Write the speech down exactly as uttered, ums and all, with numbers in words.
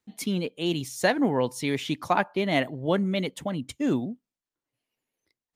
nineteen eighty-seven World Series, she clocked in at one minute twenty-two.